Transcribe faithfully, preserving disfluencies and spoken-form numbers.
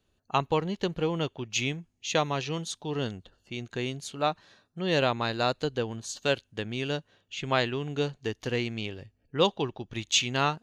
Am pornit împreună cu Jim și am ajuns curând, fiindcă insula nu era mai lată de un sfert de milă și mai lungă de trei mile. Locul cu pricina